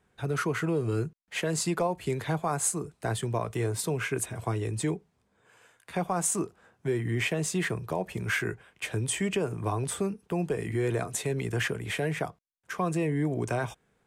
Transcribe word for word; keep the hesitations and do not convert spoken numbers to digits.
他的硕士论文《山西高平开化寺大雄宝殿宋式彩画研究》。开化寺位于山西省高平市陈曲镇王村东北约两千米的舍利山上，创建于五代后。